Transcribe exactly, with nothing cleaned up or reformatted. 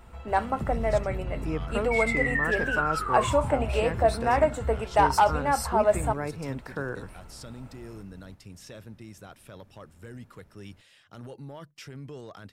ನಮ್ಮ ಕನ್ನಡ ಮಣ್ಣಿನಲ್ಲಿ ಇದು ಒಂದು ರೀತಿಯಲ್ಲಿ ಅಶೋಕನಿಗೆ ಕರ್ನಾಡ ಜೊತೆಗಿದ್ದ ಅವಿನಾಭಾವ At Sunningdale in the nineteen seventies that fell apart very quickly, and what Mark Trimble and